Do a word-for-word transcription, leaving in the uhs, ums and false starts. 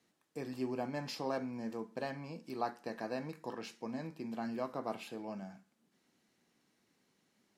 El lliurament solemne del premi i l'acte acadèmic corresponent tindran lloc a Barcelona.